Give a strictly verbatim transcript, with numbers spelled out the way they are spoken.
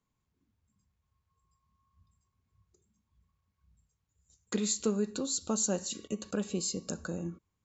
крестовый туз спасатель это профессия такая